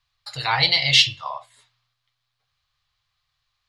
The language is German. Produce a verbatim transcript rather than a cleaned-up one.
Rheine-Eschendorf.